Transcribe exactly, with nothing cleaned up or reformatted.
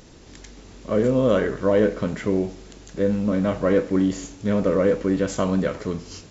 or you know like riot control then not enough riot police then all the riot police just summon their clone